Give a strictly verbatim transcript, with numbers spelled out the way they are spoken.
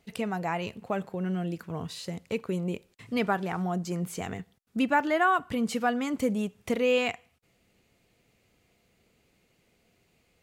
perché magari qualcuno non li conosce e quindi ne parliamo oggi insieme. Vi parlerò principalmente di tre